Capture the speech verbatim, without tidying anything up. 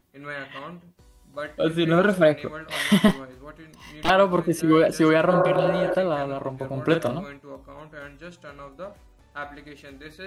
in my account, but oh, si no refresco. Claro, porque si voy, si voy a romper la dieta, la, la rompo completo, ¿no? Go into account and just turn off the application. This is